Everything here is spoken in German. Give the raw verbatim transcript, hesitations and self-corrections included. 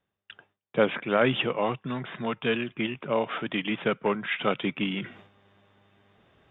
Das gleiche Ordnungsmodell gilt auch für die Lissabon-Strategie.